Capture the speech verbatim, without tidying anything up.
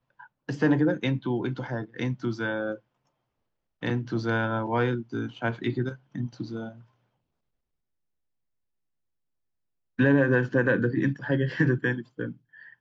استنى كده، انتوا انتوا حاجة، انتوا ذا انتوا ذا وايلد مش عارف ايه كده، انتوا ذا. لا لا ده است- لا ده في انتوا حاجة كده تاني، استنى.